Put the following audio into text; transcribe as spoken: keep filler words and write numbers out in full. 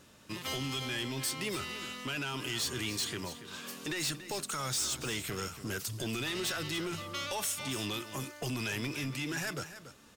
Ondernemend Diemen. Mijn naam is Rien Schimmel. In deze podcast spreken we met ondernemers uit Diemen of die onder, een onderneming in Diemen hebben.